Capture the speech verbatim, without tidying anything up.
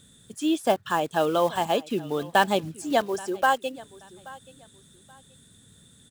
知石排頭路係喺屯門，但係唔知有冇小巴經。